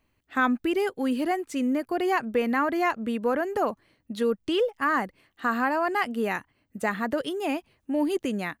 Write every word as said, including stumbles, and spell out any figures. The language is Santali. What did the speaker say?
ᱦᱟᱢᱯᱤ ᱨᱮ ᱩᱭᱦᱟᱹᱨᱟᱱ ᱪᱤᱱᱦᱟᱹ ᱠᱚ ᱨᱮᱭᱟᱜ ᱵᱮᱱᱟᱣ ᱨᱮᱭᱟᱜ ᱵᱤᱵᱚᱨᱚᱱ ᱫᱚ ᱡᱚᱴᱤᱞ ᱟᱨ ᱦᱟᱦᱟᱲᱟᱣᱟᱱᱟᱜ ᱜᱮᱭᱟ ᱡᱟᱦᱟᱸ ᱫᱚ ᱤᱧᱮ ᱢᱩᱦᱤᱛᱤᱧᱟᱹ ᱾